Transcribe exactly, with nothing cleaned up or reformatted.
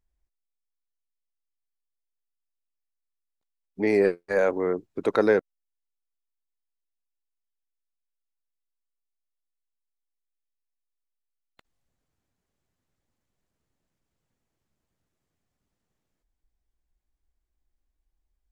Ni idea, weón. Te toca leer.